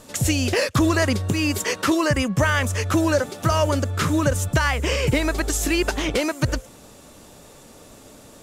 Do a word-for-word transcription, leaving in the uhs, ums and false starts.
Coolere Beats, coolere Rhymes, coolere Flow und der coolere Style. Immer wieder schreiben, immer wieder